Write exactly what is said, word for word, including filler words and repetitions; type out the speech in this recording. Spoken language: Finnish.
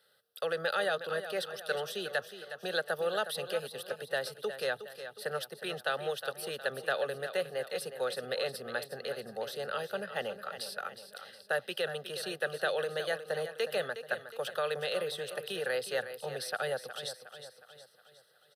Olimme ajautuneet keskusteluun siitä, millä tavoin lapsen kehitystä pitäisi tukea. Se nosti pintaan muistot siitä, mitä olimme tehneet esikoisemme ensimmäisten elinvuosien aikana hänen kanssaan. Tai pikemminkin siitä, mitä olimme jättäneet tekemättä, koska olimme eri syistä kiireisiä omissa ajatuksissa.